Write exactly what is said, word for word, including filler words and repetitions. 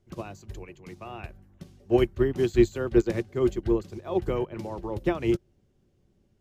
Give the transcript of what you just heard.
class of twenty twenty-five. Boyd previously served as a head coach at Williston Elko and Marlboro County,